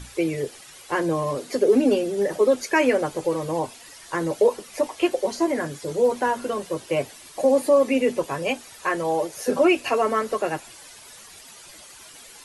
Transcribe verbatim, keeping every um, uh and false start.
っていう、あの、ちょっと海にほど近いようなところの、あの、お、そこ結構おしゃれなんですよ。ウォーターフロントって、高層ビルとかね、あの、すごいタワマンとかが